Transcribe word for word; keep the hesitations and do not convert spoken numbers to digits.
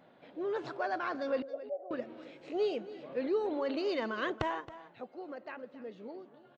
نضحكوا على بعضنا نوليو سنين. اليوم ولينا معناتها حكومة تعمل في مجهود